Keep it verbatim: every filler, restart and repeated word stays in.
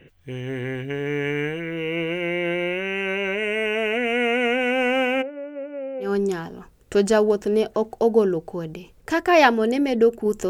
Ne onyalo, to jawuoth ne ok ogolo kode. Kaka yamo ne medo kutho,